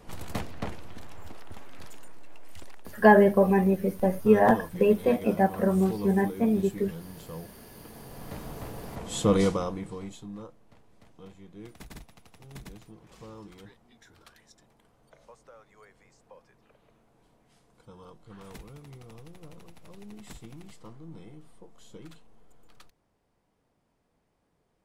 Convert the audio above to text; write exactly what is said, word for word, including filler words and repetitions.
Gabeko manifestazioak deitzen eta promozionatzen dituzte. Sorry about me voice and that, as you do. Oh, there's a little clown here. Hostile U A V spotted. Come out, come out, wherever you are. How did you see me standing there, for fuck's sake?